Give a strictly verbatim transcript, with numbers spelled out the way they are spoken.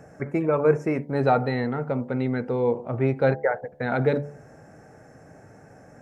working hours ही इतने ज्यादा हैं ना कंपनी में, तो अभी कर क्या सकते हैं अगर